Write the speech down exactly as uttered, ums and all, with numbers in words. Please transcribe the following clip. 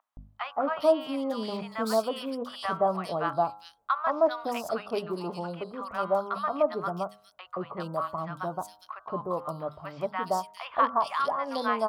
ꯑꯩꯈꯣꯏꯒꯤ ꯅꯨꯡꯁꯤꯅꯕꯒꯤ ꯈꯨꯗꯝ ꯑꯣꯏꯕ ꯑꯃꯁꯨꯡ ꯑꯩꯈꯣꯏꯒꯤ ꯂꯨꯍꯣꯡꯕꯒꯤ ꯊꯧꯔꯝ ꯑꯃꯒꯤꯗꯃꯛ ꯑꯩꯈꯣꯏꯅ ꯄꯥꯝꯖꯕ ꯈꯨꯗꯣꯞ ꯑꯃ ꯐꯪꯕꯁꯤꯗ ꯑꯩꯍꯥꯛ ꯌꯥꯝꯅ